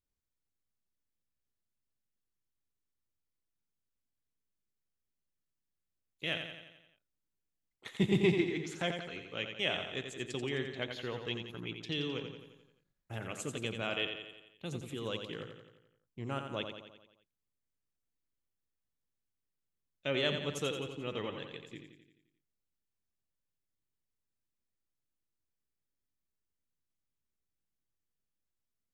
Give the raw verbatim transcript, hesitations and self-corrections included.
Yeah. Exactly. Like, yeah, it's it's a weird textural thing for me too, and I don't know, something about it doesn't feel like you're you're not like. Oh yeah, what's a what's another one that gets you?